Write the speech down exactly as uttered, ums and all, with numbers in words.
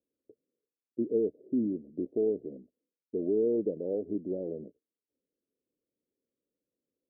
The earth heaves before him, the world and all who dwell in it.